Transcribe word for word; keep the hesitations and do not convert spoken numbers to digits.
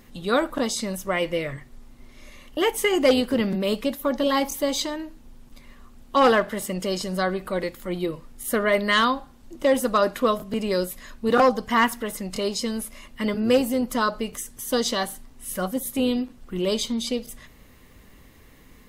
your questions right there. Let's say that you couldn't make it for the live session. All our presentations are recorded for you. So right now, there's about twelve videos with all the past presentations and amazing topics such as self-esteem, relationships,